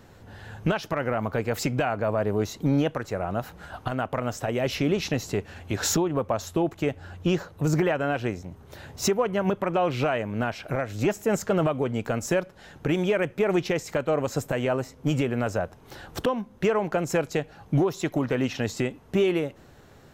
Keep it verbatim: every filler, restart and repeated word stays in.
Наша программа, как я всегда оговариваюсь, не про тиранов, она про настоящие личности, их судьбы, поступки, их взгляды на жизнь. Сегодня мы продолжаем наш рождественско-новогодний концерт, премьера первой части которого состоялась неделю назад. В том первом концерте гости культа личности пели